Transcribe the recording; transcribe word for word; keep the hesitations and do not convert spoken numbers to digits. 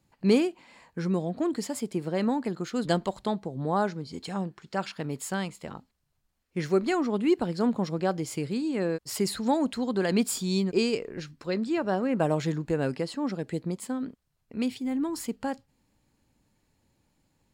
Mais je me rends compte que ça, c'était vraiment quelque chose d'important pour moi. Je me disais, tiens, plus tard, je serai médecin, et cetera. Et je vois bien aujourd'hui, par exemple, quand je regarde des séries, euh, c'est souvent autour de la médecine. Et je pourrais me dire, bah oui, bah alors j'ai loupé ma vocation, j'aurais pu être médecin. Mais finalement, c'est pas